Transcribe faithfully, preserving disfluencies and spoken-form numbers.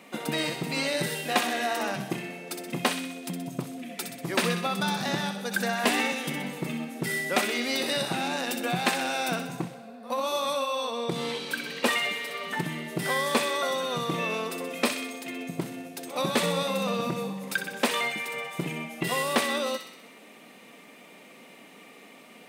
You whip up my appetite. Don't leave me here high and dry. Oh, oh, oh, oh.